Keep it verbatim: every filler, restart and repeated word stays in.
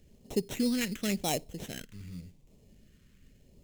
to two hundred twenty-five percent. Mm-hmm.